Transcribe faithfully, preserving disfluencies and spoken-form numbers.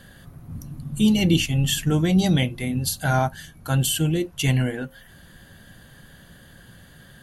In addition, Slovenia maintains a consulate general.